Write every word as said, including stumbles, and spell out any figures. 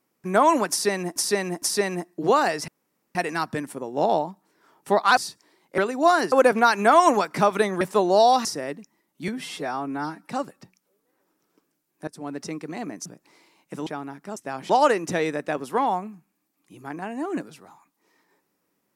known what sin, sin, sin was had it not been for the law. For I it really was. I would have not known what coveting if the law said, you shall not covet. That's one of the Ten Commandments. But if the law shall not covet, thou shalt. The law didn't tell you that that was wrong. You might not have known it was wrong.